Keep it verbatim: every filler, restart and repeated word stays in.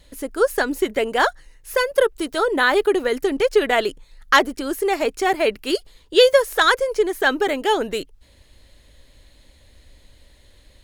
బసకు సంసిద్ధంగా, సంతృప్తితో నాయకుడు వెళ్తుంటే చూడాలి. అది చూసిన హెచ్ఆర్ హెడ్కి ఏదో సాధించిన సంబరంగా ఉంది.